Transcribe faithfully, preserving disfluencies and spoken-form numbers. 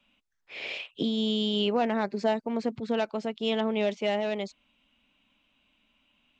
Y bueno, ajá, tú sabes cómo se puso la cosa aquí en las universidades de Venezuela.